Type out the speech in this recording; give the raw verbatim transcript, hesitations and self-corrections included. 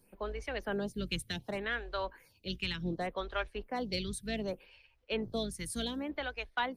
condición, eso no es lo que está frenando el que la Junta de Control Fiscal dé luz verde. Entonces, solamente lo que falta